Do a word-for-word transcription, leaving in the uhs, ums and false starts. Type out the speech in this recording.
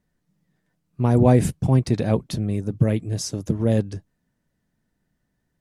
My wife pointed out to me the brightness of the red.